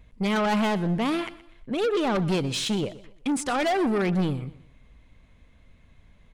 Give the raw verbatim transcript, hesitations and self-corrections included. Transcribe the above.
Now I have him back, maybe I'll get a ship and start over again.